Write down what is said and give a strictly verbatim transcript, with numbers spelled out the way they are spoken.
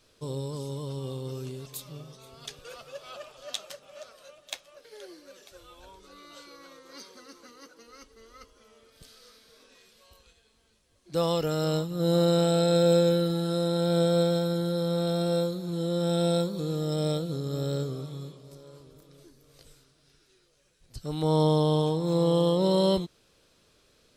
دارد تمام